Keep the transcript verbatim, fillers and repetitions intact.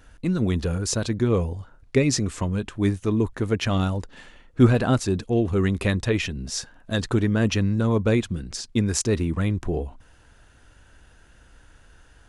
In the window sat a girl, gazing from it with the look of a child who had uttered all her incantations and could imagine no abatement in the steady rainpour.